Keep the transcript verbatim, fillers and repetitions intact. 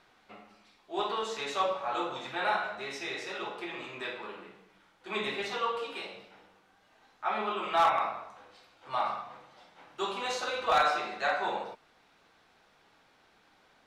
ও তো সেসব ভালো বুঝবে না, দেশে এসে লক্ষ্মীর নিন্দে করবে। তুমি দেখেছো লক্ষ্মীকে? আমি বললাম না মা, মা দক্ষিণেশ্বরেই তো আছে, দেখো।